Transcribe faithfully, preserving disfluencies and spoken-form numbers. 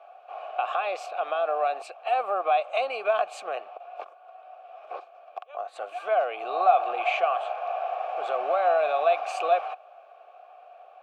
The highest amount of runs ever by any batsman. Well, it's a very lovely shot. Was aware of the leg slip.